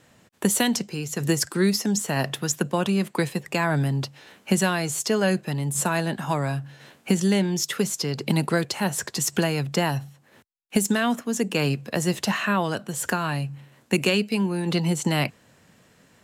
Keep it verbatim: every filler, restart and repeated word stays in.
The centrepiece of this gruesome set was the body of Griffith Garamond, his eyes still open in silent horror, his limbs twisted in a grotesque display of death. His mouth was agape as if to howl at the sky, the gaping wound in his neck